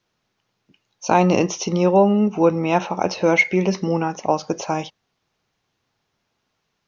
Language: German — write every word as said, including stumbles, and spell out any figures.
Seine Inszenierungen wurden mehrfach als Hörspiel des Monats ausgezeichnet.